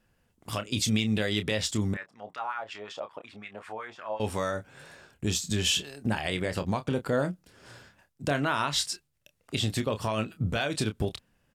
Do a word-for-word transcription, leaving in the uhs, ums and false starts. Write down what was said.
gewoon iets minder je best doen met montages. Ook gewoon iets minder voice-over. Dus, dus nou ja, je werd wat makkelijker. Daarnaast is natuurlijk ook gewoon buiten de podcast